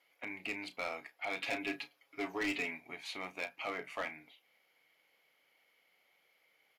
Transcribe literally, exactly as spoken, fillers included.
and Ginsberg had attended the reading with some of their poet friends.